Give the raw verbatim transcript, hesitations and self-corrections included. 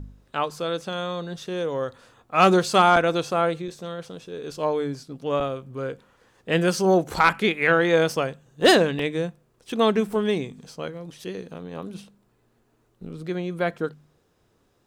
outside of town and shit, or other side, other side of Houston or some shit. It's always love. But in this little pocket area, it's like, yeah, nigga, what you gonna do for me? It's like, oh shit. I mean, I'm just, I'm just giving you back your